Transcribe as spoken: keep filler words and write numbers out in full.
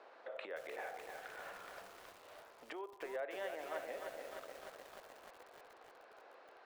किया गया है। जो तैयारियां यहाँ हैं